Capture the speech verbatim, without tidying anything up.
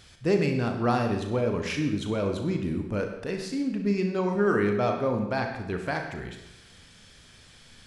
They may not ride as well or shoot as well as we do, but they seem to be in no hurry about going back to their factories.